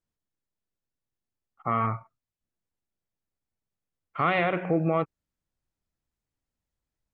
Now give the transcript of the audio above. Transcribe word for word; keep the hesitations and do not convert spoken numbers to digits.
हाँ। हाँ यार, खूब मौज।